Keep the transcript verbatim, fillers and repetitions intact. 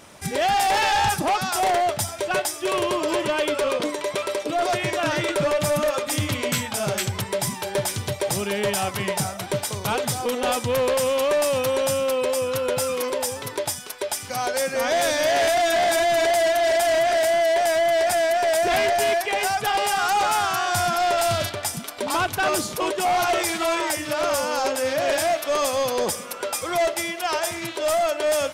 আমি গান শোনাবো কারে রে সেইদিকে মাতাল সুজয় রইলা রে গো রোগী নাই